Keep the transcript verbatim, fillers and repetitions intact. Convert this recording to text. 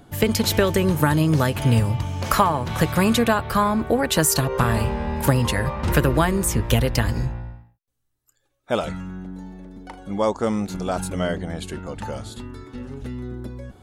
Vintage building running like new. Call, click Grainger dot com, or just stop by. Grainger, for the ones who get it done. Hello, and welcome to the Latin American History Podcast.